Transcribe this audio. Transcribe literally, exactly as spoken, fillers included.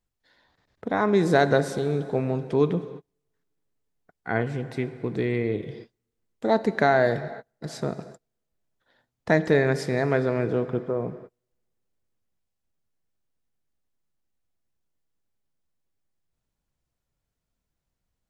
Pra amizade assim como um todo, a gente poder praticar é, essa. Tá entendendo assim, né? Mais ou menos o que eu tô.